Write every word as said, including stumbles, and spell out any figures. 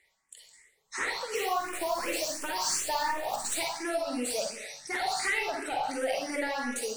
Hands-on taught me the first style of techno music that was kind of popular in the nineties.